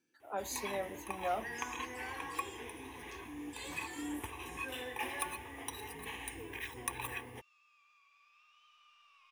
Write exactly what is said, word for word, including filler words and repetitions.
I've seen everything now.